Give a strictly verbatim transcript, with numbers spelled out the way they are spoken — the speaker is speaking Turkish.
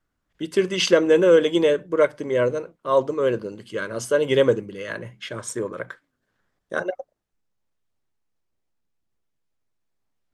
Bitirdi işlemlerini, öyle yine bıraktığım yerden aldım, öyle döndük yani. Hastaneye giremedim bile yani, şahsi olarak. Yani